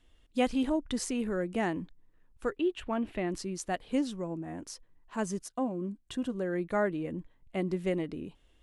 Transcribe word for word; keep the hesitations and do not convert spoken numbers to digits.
Yet he hoped to see her again, for each one fancies that his romance has its own tutelary guardian and divinity.